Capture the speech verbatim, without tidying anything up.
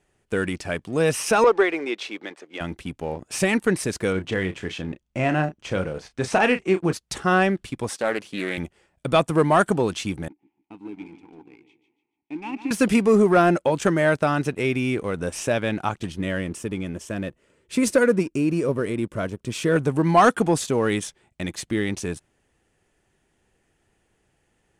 thirty type list celebrating the achievements of young people, San Francisco geriatrician Anna Chodos decided it was time people started hearing about the remarkable achievement of living into old age. And not just the people who run ultra marathons at eighty or the seven octogenarians sitting in the Senate. She started the eighty over eighty project to share the remarkable stories and experiences